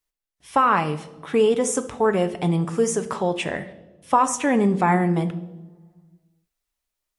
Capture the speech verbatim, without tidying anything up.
five. Create a supportive and inclusive culture. Foster an environment